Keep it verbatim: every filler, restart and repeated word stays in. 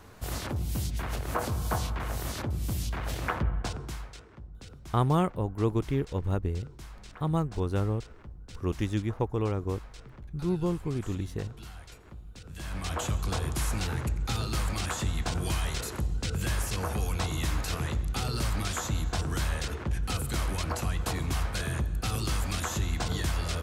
আমাৰ অগ্ৰগতিৰ অভাৱে আমাক বজাৰত প্ৰতিযোগীসকলৰ আগত দুৰ্বল কৰি তুলিছে।